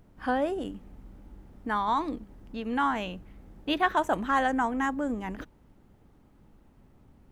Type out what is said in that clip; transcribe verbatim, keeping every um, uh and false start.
เฮ้ยน้องยิ้มหน่อยนี่ถ้าเขาสัมภาษณ์แล้วน้องหน้าบึ้งงั้น